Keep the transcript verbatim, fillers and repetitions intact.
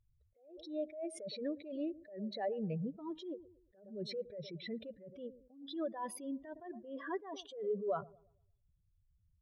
तय किए गए सेशनों के लिए कर्मचारी नहीं पहुंचे तब मुझे प्रशिक्षण के प्रति उनकी उदासीनता पर बेहद आश्चर्य हुआ।